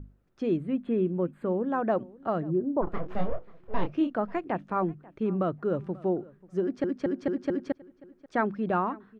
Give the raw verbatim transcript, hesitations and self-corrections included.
Chỉ duy trì một số lao động ở những bộ phận khác. Tại khi có khách đặt phòng thì mở cửa phục vụ, giữ chữ chữ chữ chữ chữ. Trong khi đó,